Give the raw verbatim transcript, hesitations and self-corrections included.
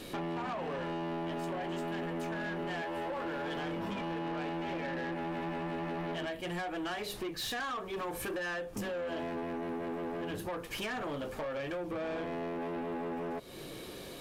power, and so I just kind of turn that corner and I keep it right there, and I can have a nice big sound, you know, for that, uh, and it's more piano in the part, I know, but